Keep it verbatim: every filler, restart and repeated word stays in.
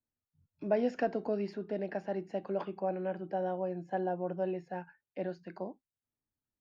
Bai eskatuko dizute nekazaritza ekologikoan onartuta dagoen salda bordelesa erosteko?